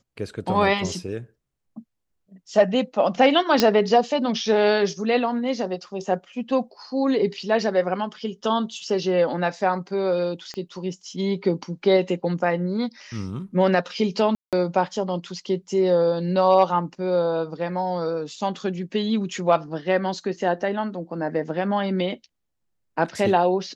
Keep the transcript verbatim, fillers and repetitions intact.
Qu'est-ce que tu en as Ouais, c'est- pensé? ça dépend. Thaïlande, moi, j'avais déjà fait, donc je, je voulais l'emmener. J'avais trouvé ça plutôt cool. Et puis là, j'avais vraiment pris le temps. Tu sais, j'ai, on a fait un peu euh, tout ce qui est touristique, euh, Phuket et compagnie. Mhm. Mais on a pris le temps de partir dans tout ce qui était euh, nord, un peu euh, vraiment euh, centre du pays, où tu vois vraiment ce que c'est à Thaïlande. Donc, on avait vraiment aimé. Après, C'est Laos.